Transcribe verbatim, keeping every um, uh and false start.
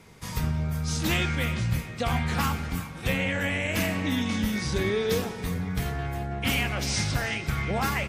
Sleeping don't come very easy in a straight white